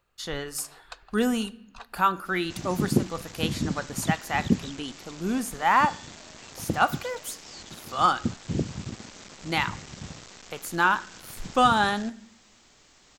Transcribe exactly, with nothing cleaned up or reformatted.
which is really concrete oversimplification of what the sex act can be. To lose that, stuff gets fun. Now, it's not fun